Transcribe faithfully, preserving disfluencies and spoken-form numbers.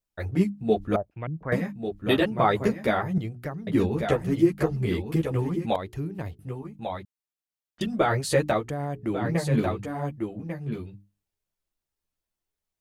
Bạn biết một loạt mánh khóe để đánh bại tất cả những cám dỗ trong thế giới công nghệ kết nối mọi thứ này. Mọi chính bạn sẽ tạo ra đủ năng lượng. Tạo ra đủ năng lượng.